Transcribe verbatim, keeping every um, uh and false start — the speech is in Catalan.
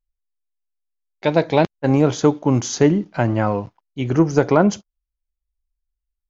Cada clan tenia el seu consell anyal i grups de clans per a cada clan.